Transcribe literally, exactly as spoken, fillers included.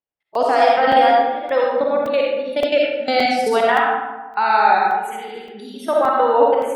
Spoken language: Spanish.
O sea, en realidad te pregunto porque dice que me suena a ese guiso cuando vos